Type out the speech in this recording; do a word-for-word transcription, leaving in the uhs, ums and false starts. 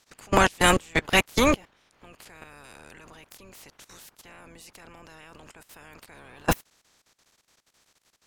Du coup, moi, je viens du breaking. Donc, euh, le breaking, c'est tout ce qu'il y a musicalement derrière, donc le funk, euh, la